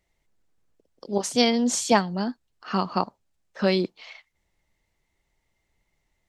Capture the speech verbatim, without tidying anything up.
我先想吗？好好，可以。